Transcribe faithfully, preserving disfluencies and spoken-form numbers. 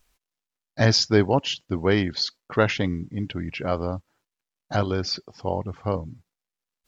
As they watched the waves crashing into each other, Alice thought of home.